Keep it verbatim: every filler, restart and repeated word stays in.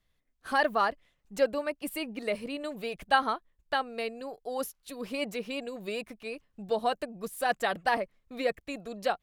ਹਰ ਵਾਰ ਜਦੋਂ ਮੈਂ ਕਿਸੇ ਗਿਲਹਰੀ ਨੂੰ ਵੇਖਦਾ ਹਾਂ ਤਾਂ ਮੈਨੂੰ ਉਸ ਚੂਹੇ ਜਿਹੇ ਨੂੰ ਵੇਖ ਕੇ ਬਹੁਤ ਗੁੱਸਾ ਚੜ੍ਹਦਾ ਹੈ ਵਿਅਕਤੀ ਦੂਜਾ